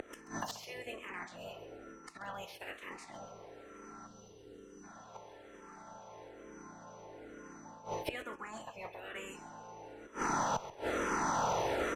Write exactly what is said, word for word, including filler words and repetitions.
a soothing energy to release that tension. Feel the weight of your body